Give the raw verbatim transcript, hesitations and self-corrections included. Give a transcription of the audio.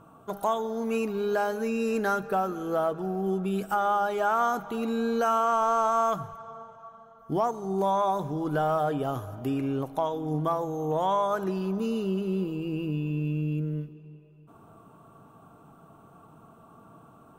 القوم الذين كذبوا بآيات الله والله لا يهدي القوم الظالمين